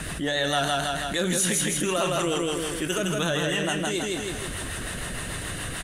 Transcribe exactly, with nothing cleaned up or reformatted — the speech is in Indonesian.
Ya elah, gak bisa gitu lah bro. Itu kan bahayanya nanti